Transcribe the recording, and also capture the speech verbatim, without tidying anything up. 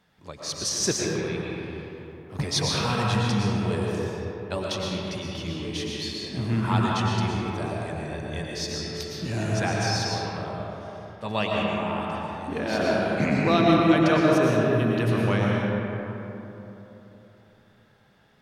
like specifically, okay, so how did you deal with L G B T Q issues? Mm-hmm. How did you deal with that in the, in the series? Yeah. Because that's sort of uh, the lightning rod. Yeah. So, well, I mean, I dealt with it in a different way.